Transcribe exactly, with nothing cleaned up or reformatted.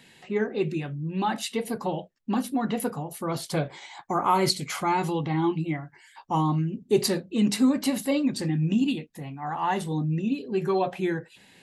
Here, it'd be a much difficult, much more difficult for us to, our eyes to travel down here. Um, it's an intuitive thing. It's an immediate thing. Our eyes will immediately go up here.